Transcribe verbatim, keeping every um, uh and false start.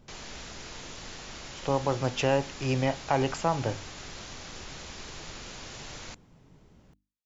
Что обозначает имя Александр?